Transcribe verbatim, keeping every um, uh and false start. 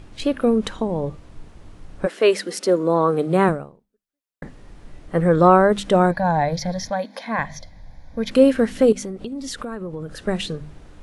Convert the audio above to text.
She had grown tall. Her face was still long and narrow, and her large dark eyes had a slight cast, which gave her face an indescribable expression.